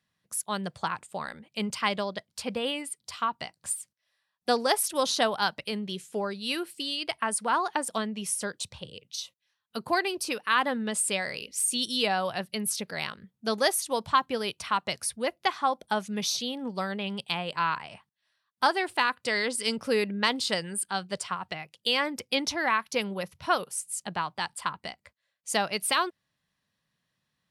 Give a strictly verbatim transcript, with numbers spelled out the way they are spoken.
on the platform entitled Today's Topics. The list will show up in the For You feed as well as on the search page. According to Adam Mosseri, C E O of Instagram, the list will populate topics with the help of machine learning A I. Other factors include mentions of the topic and interacting with posts about that topic. So it sounds